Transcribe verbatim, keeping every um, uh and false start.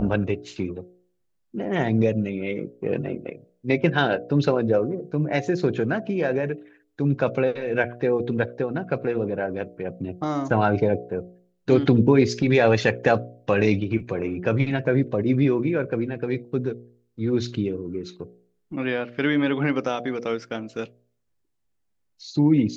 संबंधित चीजों। नहीं एंगर नहीं है, नहीं नहीं। लेकिन हाँ तुम समझ जाओगे। तुम ऐसे सोचो ना कि अगर तुम कपड़े रखते हो, तुम रखते हो ना कपड़े वगैरह घर पे अपने, हाँ। संभाल के रखते हो, तो हम्म तुमको इसकी भी आवश्यकता पड़ेगी ही पड़ेगी, कभी ना कभी पड़ी भी होगी और कभी ना कभी खुद यूज किए होगे इसको। अरे यार फिर भी मेरे को नहीं पता, आप ही बताओ इसका आंसर। सुई।